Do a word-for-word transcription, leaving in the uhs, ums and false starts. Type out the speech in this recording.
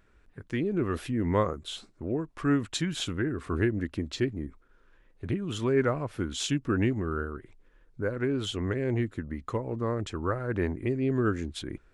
At the end of a few months, the war proved too severe for him to continue, and he was laid off as supernumerary, that is, a man who could be called on to ride in any emergency.